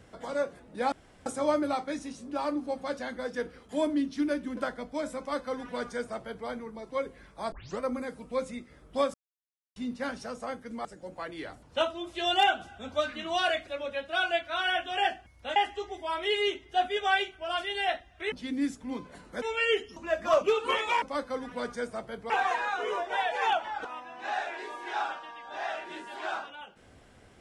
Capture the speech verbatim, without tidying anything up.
Ia să oameni la pensie și la anul vom face angajări. O minciună de un dacă pot să facă lucrul acesta pentru anii următori, atunci rămâne cu toții, toți cinci ani, șase ani cât masă compania. Să funcționăm în continuare termocentralele care doresc. Să restul cu familii, să fim aici, pe la mine, prin... Cinis Clun. Nu ministru! Nu plecăm! Nu plecăm! Facă lucrul acesta pentru... Nu plecăm! Demisia! Demisia!